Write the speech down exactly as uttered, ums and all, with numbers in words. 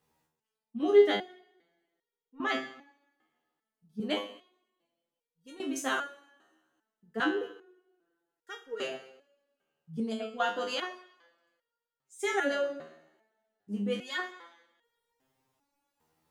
Mauritanie, Mali, Guinée, Guinée-Bissau, Gambie, Cap-Vert, Guinée équatoriale, Sierra Leone, Libéria,